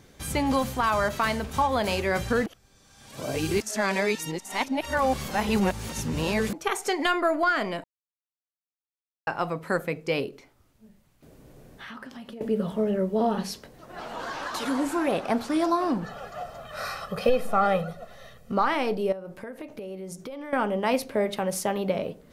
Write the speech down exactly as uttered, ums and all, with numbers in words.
Single flower find the pollinator of her. Contestant number one of a perfect date. How come I can't be the hornet or wasp? Get over it and play along. Okay, fine. My idea of a perfect date is dinner on a nice perch on a sunny day.